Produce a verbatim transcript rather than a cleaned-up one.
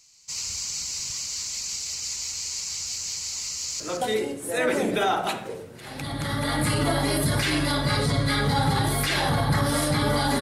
럭키 세븐입니다.